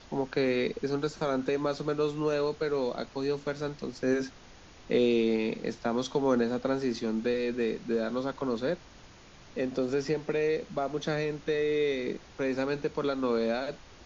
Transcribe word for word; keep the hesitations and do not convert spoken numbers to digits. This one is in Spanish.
como que es un restaurante más o menos nuevo, pero ha cogido fuerza, entonces eh, estamos como en esa transición de, de, de darnos a conocer. Entonces siempre va mucha gente precisamente por la novedad